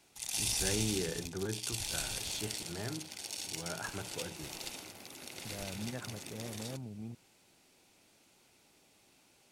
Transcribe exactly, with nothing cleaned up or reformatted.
زي الدويتو بتاع الشيخ إمام وأحمد فؤاد نجم. ده مين احمد امام ومين